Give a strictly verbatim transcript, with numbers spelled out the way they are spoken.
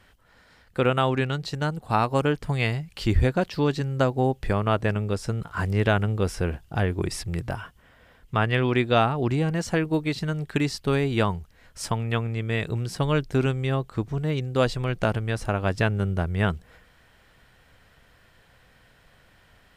그러나 우리는 지난 과거를 통해 기회가 주어진다고 변화되는 것은 아니라는 것을 알고 있습니다. 만일 우리가 우리 안에 살고 계시는 그리스도의 영, 성령님의 음성을 들으며 그분의 인도하심을 따르며 살아가지 않는다면